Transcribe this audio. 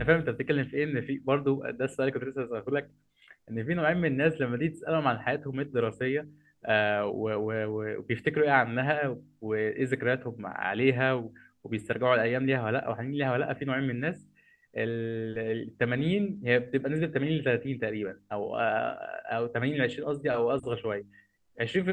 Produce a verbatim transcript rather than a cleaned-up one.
انا فاهم انت بتتكلم في ايه، ان في برضه ده السؤال اللي كنت لسه هسأله لك، ان في نوعين من الناس لما تيجي تسالهم عن حياتهم الدراسيه آه و- و- و- وبيفتكروا ايه عنها وايه ذكرياتهم عليها و- وبيسترجعوا الايام ليها ولا لا، او حنين ليها ولا لا. في نوعين من الناس، ال ال- ثمانين هي بتبقى نسبه ثمانين ل ثلاثين تقريبا، او آه، او ثمانين ل عشرين قصدي، او اصغر شويه. عشرين